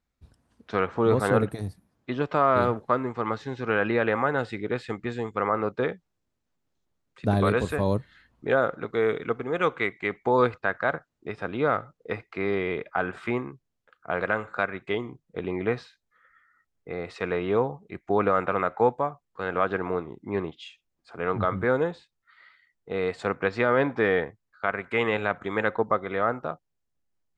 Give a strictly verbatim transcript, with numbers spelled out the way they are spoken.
sobre el fútbol ¿Vos sobre español. qué? Y yo estaba Sí, buscando información sobre la liga alemana, si querés empiezo informándote, si te dale, por parece. favor. Mira, lo que, lo primero que, que puedo destacar de esta liga es que al fin al gran Harry Kane, el inglés, eh, se le dio y pudo levantar una copa con el Bayern Muni- Múnich. Salieron Ujú. campeones. Eh, sorpresivamente, Harry Kane es la primera copa que levanta.